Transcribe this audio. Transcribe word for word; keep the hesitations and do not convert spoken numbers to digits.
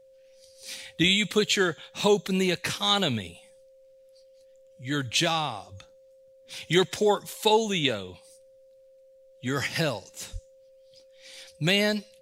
Do you put your hope in the economy, your job, your portfolio, your health? Man,